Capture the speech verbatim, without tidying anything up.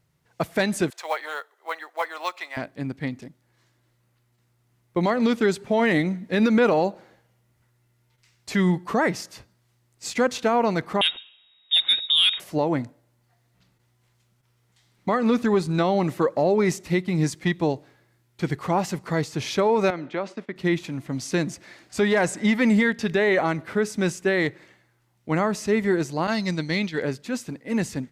offensive to what you're, when you're, what you're looking at in the painting. But Martin Luther is pointing in the middle to Christ, stretched out on the cross, flowing. Martin Luther was known for always taking his people to the cross of Christ to show them justification from sins. So yes, even here today on Christmas Day, when our Savior is lying in the manger as just an innocent